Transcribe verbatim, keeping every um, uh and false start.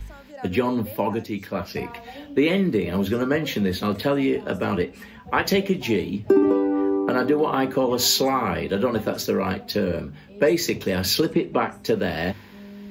A John Fogerty classic. The ending, I was going to mention this, I'll tell you about it. I take a G and I do what I call a slide. I don't know if that's the right term. Basically, I slip it back to there.